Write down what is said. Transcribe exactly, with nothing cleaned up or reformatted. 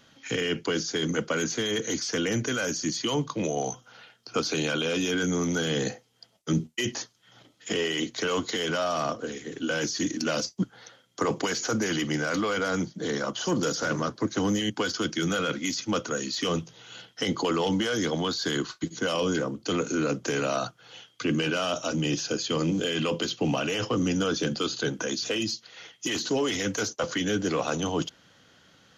Eh, pues eh, me parece excelente la decisión, como lo señalé ayer en un, eh, un tweet. Eh, creo que era eh, la, las propuestas de eliminarlo eran eh, absurdas, además porque es un impuesto que tiene una larguísima tradición en Colombia. Digamos, eh, fue creado digamos, durante la primera administración eh, López Pumarejo en mil novecientos treinta y seis y estuvo vigente hasta fines de los años ochenta.